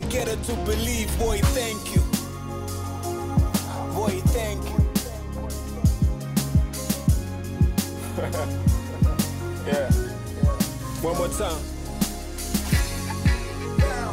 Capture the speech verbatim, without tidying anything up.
Get her to believe, boy, thank you. Boy, thank you. Yeah. One more time.